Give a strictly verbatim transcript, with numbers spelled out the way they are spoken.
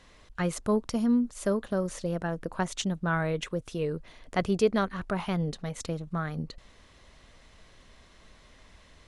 I spoke to him so closely about the question of marriage with you that he did not apprehend my state of mind.